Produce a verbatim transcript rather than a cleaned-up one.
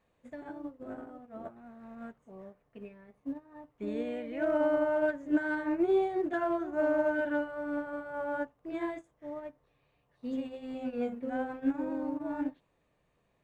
Заворот, о, князь, наперед, с нами долгород, князь хоть химит давно он